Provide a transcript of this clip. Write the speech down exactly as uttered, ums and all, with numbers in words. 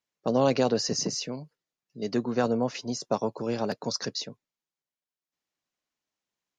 Pendant la guerre de Sécession, les deux gouvernements finissent par recourir à la conscription.